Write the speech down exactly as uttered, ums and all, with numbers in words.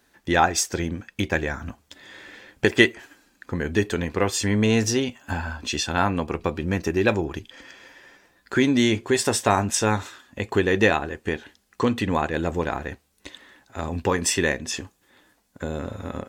di iStream italiano, perché, come ho detto, nei prossimi mesi uh, ci saranno probabilmente dei lavori, quindi questa stanza è quella ideale per continuare a lavorare uh, un po' in silenzio. Uh,